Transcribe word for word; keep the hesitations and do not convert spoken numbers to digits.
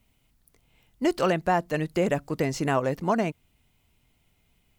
Nyt olen päättänyt tehdä kuten sinä olet monen